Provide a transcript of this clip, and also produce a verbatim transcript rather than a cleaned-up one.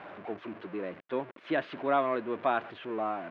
un conflitto diretto, si assicuravano le due parti sulla